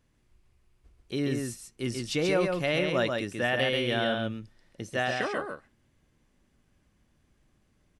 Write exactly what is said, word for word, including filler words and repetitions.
Is is, is Jay okay? Like, like is, is that a um? Is that sure?